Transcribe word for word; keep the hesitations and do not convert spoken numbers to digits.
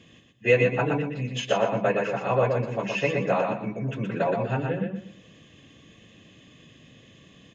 Während alle Mitgliedstaaten bei der Verarbeitung von Schengen-Daten in gutem Glauben handeln?